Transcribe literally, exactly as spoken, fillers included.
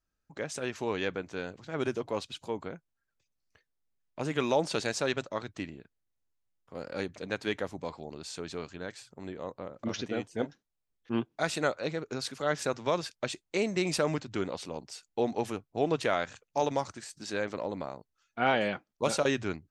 Oké, stel je voor, jij bent... Uh, volgens mij hebben we dit ook wel eens besproken, hè? Als ik een land zou zijn, stel je bent Argentinië. Je hebt net W K voetbal gewonnen, dus sowieso relax. Om nu uh, Argentinië te doen. Hm. Als je nou, ik heb als ik vraag gesteld, wat is, als je één ding zou moeten doen als land, om over honderd jaar allemachtigste te zijn van allemaal. Ah, ja, ja. Wat ja. zou je doen?